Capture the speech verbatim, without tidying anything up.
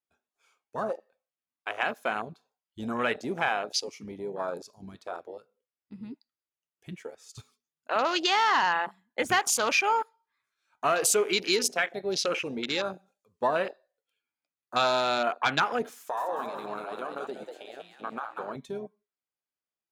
But I have found, you know what I do have social media-wise on my tablet? Mm-hmm. Pinterest. Oh, yeah. Is that social? Uh, so it is technically social media, but uh, I'm not like following anyone, and I don't know that you can, and I'm not going to.